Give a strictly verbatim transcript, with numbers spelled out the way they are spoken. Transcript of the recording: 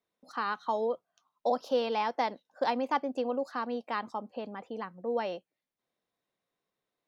ลูกค้าเขาโอเคแล้ว แต่คือไอ้ไม่ทราบจริง ๆ ว่าลูกค้ามีการคอมเพลนมาทีหลังด้วย